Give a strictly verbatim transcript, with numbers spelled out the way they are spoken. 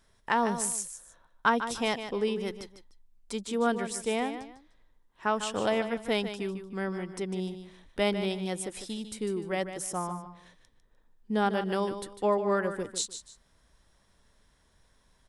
Alice, I can't believe it. Did you understand? How shall I ever thank you, murmured Demi, bending as if he too read the song, not a note or word of which